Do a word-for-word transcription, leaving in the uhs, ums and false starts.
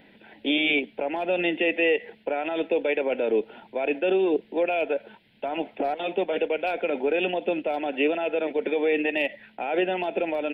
ఈ ప్రమాదం నుంచి అయితే ప్రాణాలతో బయటపడ్డారు. వారిద్దరూ కూడా తాము ప్రాణాలతో బయటపడ్డా అక్కడ గొర్రెలు మొత్తం తమ జీవనాధారం కొట్టుకుపోయిందనే ఆవేదన మాత్రం వాళ్ళ